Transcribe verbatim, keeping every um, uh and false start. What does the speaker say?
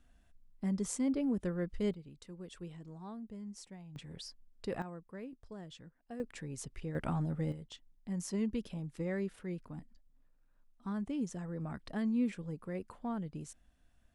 and descending with a rapidity to which we had long been strangers, to our great pleasure oak trees appeared on the ridge, and soon became very frequent. On these I remarked unusually great quantities